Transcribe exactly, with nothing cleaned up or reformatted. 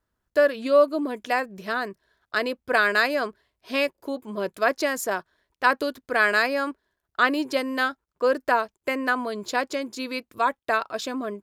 तर योग म्हटल्यार ध्यान आनी प्राणायम हें खूब म्हत्वाचें आसा तातूंत प्राणायम आनी जेन्ना करता तेन्ना मनशाचें जिवीत वाडटा अशें म्हण